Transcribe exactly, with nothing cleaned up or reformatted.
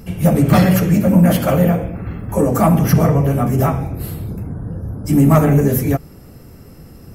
Y a mi padre subido en una escalera, colocando su árbol de Navidad. Y mi madre le decía: